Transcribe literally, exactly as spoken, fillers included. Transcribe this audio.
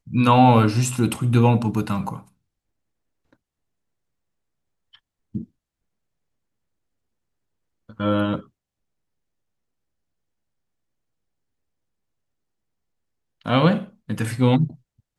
Non, euh, juste le truc devant le popotin, quoi. Euh, Ah ouais? Et t'as fait comment?